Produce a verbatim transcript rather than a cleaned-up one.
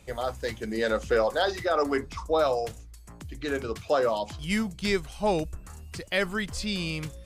I think, in the N F L. Now you got to win twelve to get into the playoffs. You give hope to every team